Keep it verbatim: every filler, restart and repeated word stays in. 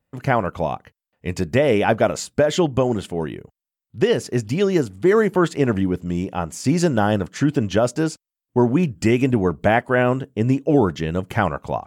of Counterclock. And today I've got a special bonus for you. This is Delia's very first interview with me on Season nine of Truth and Justice, where we dig into her background and the origin of Counterclock.